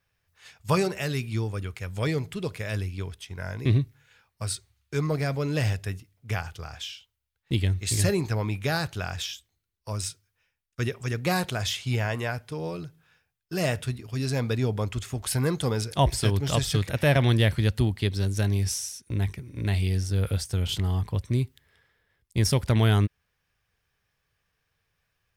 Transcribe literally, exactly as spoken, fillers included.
Vajon elég jó vagyok-e? Vajon tudok-e elég jót csinálni? Uh-huh. Az önmagában lehet egy gátlás. Igen. És igen. Szerintem ami gátlás, az, vagy, vagy a gátlás hiányától lehet, hogy, hogy az ember jobban tud fókuszálni. Nem tudom, ez... Abszolút, abszolút. Csak... Hát erre mondják, hogy a túlképzett zenésznek nehéz ösztönösen alkotni. Én szoktam olyan